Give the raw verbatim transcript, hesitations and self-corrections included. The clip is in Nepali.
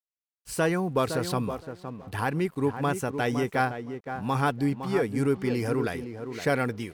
सयौँ वर्षसम्म धार्मिक रूपमा सताइएका महाद्वीपीय युरोपेलीहरूलाई शरण दियो।